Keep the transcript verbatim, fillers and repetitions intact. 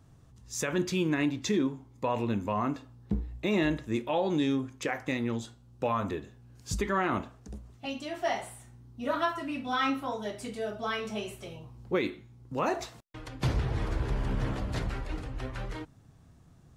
seventeen ninety-two bottled in bond, and the all-new Jack Daniel's Bonded. Stick around. Hey Doofus, you don't have to be blindfolded to do a blind tasting. Wait, what?